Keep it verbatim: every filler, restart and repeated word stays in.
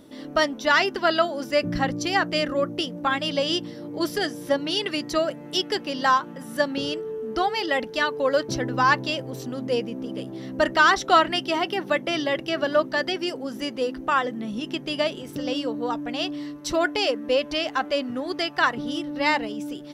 पंचायत वालों उसके खर्चे अते रोटी पानी लई उस जमीन विचों एक किला जमीन दोवें लड़कियां कोलों छुड़वा के उसनू दे दी गई। प्रकाश कौर ने कहा कि वड्डे लड़के वालों कदे भी उसकी देखभाल नहीं की गई, इसलिए वह अपने छोटे बेटे अते नूह दे घर ही रह रही सी।